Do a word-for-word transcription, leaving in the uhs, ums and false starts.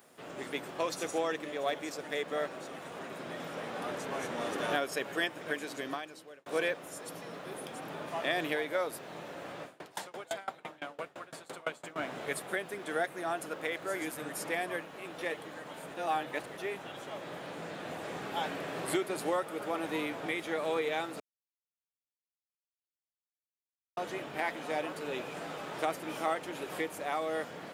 It can be poster board, it can be a white piece of paper. And I would say print. The printer's going to remind us where to put it. And here he goes. So what's happening now? What, what is this device doing? It's printing directly onto the paper using standard inkjet technology. Zoot has worked with one of the major O E Ms and packaged that into the custom cartridge that fits our